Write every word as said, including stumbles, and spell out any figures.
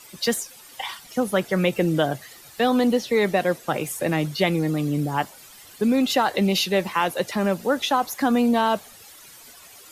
it just feels like you're making the film industry a better place. And I genuinely mean that. The Moonshot Initiative has a ton of workshops coming up.